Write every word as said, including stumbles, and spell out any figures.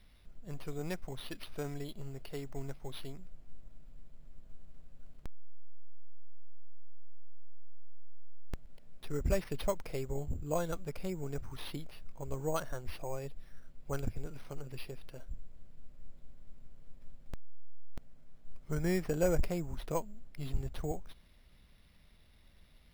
until the nipple sits firmly in the cable nipple seat. To replace the top cable, line up the cable nipple seat on the right hand side when looking at the front of the shifter. Remove the lower cable stop using the Torx